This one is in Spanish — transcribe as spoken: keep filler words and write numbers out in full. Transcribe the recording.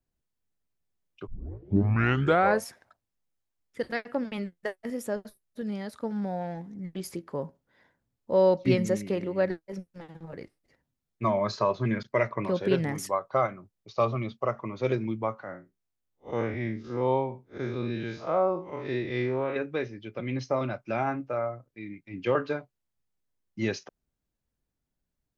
¿Recomiendas? ¿Qué recomiendas Estados Unidos como turístico? ¿O piensas que hay Y lugares mejores? no, Estados Unidos para ¿Qué conocer es muy opinas? bacano. Estados Unidos para conocer es muy bacano. Ay, yo, eh, ah, he he ido varias veces. Yo también he estado en Atlanta, en, en Georgia, y he